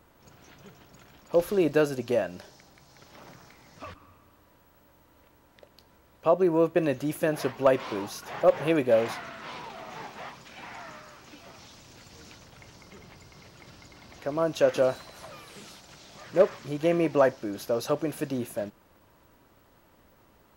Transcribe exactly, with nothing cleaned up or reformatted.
Hopefully it does it again. Probably would have been a defensive blight boost. Oh, here he goes. Come on, Cha-Cha. Nope, he gave me blight boost. I was hoping for defense.